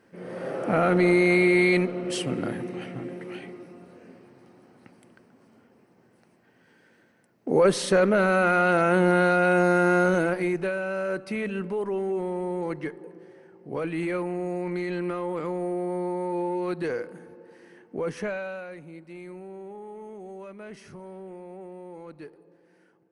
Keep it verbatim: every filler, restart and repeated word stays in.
آمين. بسم الله الرحمن الرحيم. والسماء ذات البروج واليوم الموعود وشاهد ومشهود